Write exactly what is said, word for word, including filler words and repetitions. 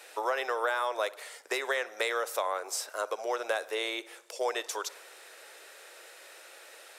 running around like they ran marathons, uh, but more than that, they pointed towards